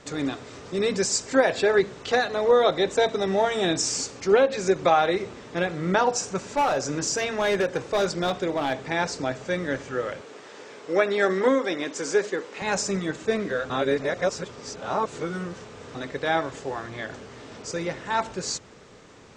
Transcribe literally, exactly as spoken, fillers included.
between them. You need to stretch. Every cat in the world gets up in the morning and it stretches its body and it melts the fuzz in the same way that the fuzz melted when I passed my finger through it. When you're moving, it's as if you're passing your finger on the cadaver form here. So you have to